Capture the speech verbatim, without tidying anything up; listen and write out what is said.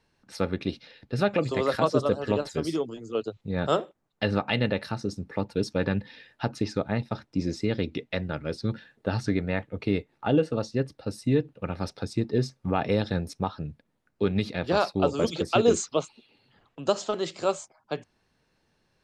Das war wirklich das war, glaube ich, So, der wo sein Vater krasseste dann halt die ganze Plot-Twist. Familie umbringen sollte. Ja. Hä? Also war einer der krassesten Plot-Twists, weil dann hat sich so einfach diese Serie geändert, weißt du? Da hast du gemerkt, okay, alles, was jetzt passiert oder was passiert ist, war Erens Machen. Und nicht einfach Ja, so, also weil es wirklich passiert ist. alles, was. Und das fand ich krass. Halt